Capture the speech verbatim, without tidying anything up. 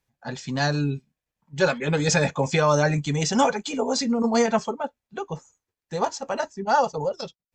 Al final, yo también no hubiese desconfiado de alguien que me dice, no, tranquilo, vos si no, no me voy a transformar. Loco, te vas a parar si me vas a poder.